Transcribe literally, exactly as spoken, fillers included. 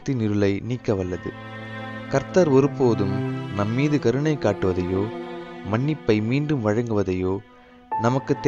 இருளின் இருளை நீக்க வல்லது. கர்த்தர் ஒருபோதும் நம்மீது கருணை காட்டுவதையோ மன்னிப்பை மீண்டும் வழங்குவதையோ நமக்கு